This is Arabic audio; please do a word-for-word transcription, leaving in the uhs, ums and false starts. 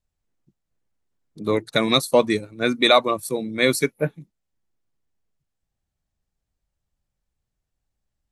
دول كانوا ناس فاضية، ناس بيلعبوا نفسهم مية وستة.